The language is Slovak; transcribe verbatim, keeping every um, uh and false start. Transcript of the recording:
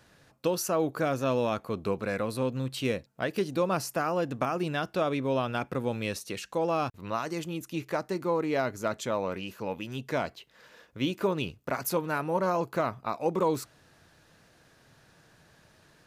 To sa ukázalo ako dobré rozhodnutie. Aj keď doma stále dbali na to, aby bola na prvom mieste škola, v mládežníckych kategóriách začal rýchlo vynikať. Výkony, pracovná morálka a obrovská